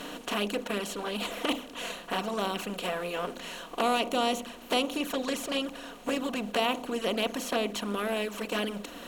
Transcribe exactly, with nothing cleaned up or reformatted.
take it personally. Have a laugh and carry on. All right, guys, thank you for listening. We will be back with an episode tomorrow regarding